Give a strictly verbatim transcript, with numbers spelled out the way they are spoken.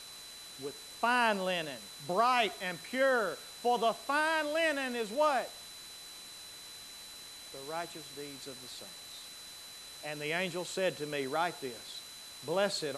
with fine linen, bright and pure. For the fine linen is what? The righteous deeds of the saints. And the angel said to me, write this, blessed